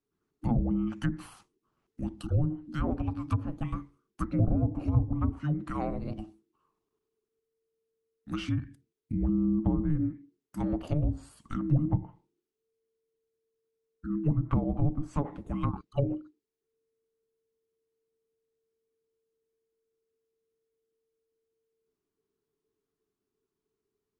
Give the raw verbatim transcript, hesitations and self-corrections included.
والكتف والتروي، دي عضلات الذبح كلها تتمرنوا تاخدها كلها في يوم كده على بعضها، ماشي. وبعدين لما تخلص البول بقى، البول بتاع عضلات السحب كلها بتطول.